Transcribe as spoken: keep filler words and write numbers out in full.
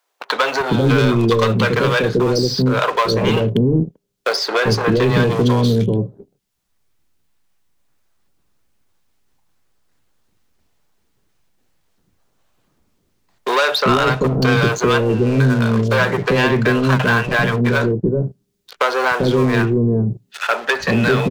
كنت بانزل متقطع كده بقى لي خمس أربع سنين، بس بقى لي سنتين يعني متواصل. والله بصراحة أنا كنت زمان رفيع جدًا يعني، كان الحرق عندي عالي وكده، كنت بازيد عن اللزوم يعني، فحبيت إن